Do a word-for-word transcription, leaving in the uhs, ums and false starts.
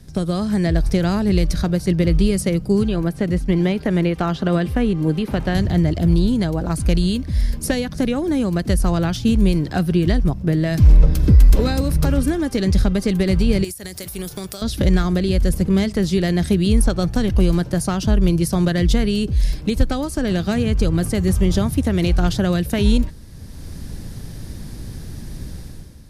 تظاهر أن الاقتراع للانتخابات البلدية سيكون يوم السادس من مايو ثمانية عشر وألفين، مضيفة أن الأمنيين والعسكريين سيقترعون يوم التاسع والعشرين من أفريل المقبل. ووفق رزنامة الانتخابات البلدية لسنة ألفين وثمانية عشر فإن عملية استكمال تسجيل الناخبين ستنطلق يوم التاسع عشر من ديسمبر الجاري لتتواصل لغاية يوم السادس من جانفي ثمانية عشر وألفين